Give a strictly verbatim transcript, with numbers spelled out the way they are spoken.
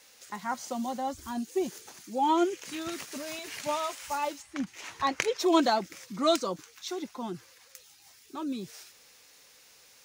I have some others, and see, one, two, three, four, five, six, and each one that grows up, show the corn, not me.